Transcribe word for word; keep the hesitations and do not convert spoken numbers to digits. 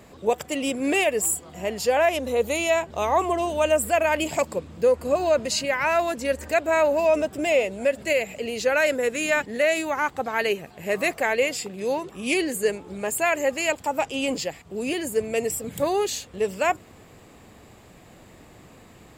وقت اللي مارس هالجرائم هذية عمره ولا صدر عليه حكم، دوك هو باش يعاود يرتكبها وهو مطمئن مرتاح اللي جرائم هذية لا يعاقب عليها. هذاك علاش اليوم يلزم مسار هذية القضاء ينجح، ويلزم ما نسمحوش للضبط